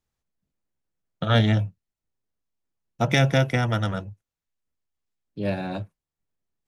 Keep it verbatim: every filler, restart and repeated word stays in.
Ah ya. Oke oke oke, aman aman. Ya.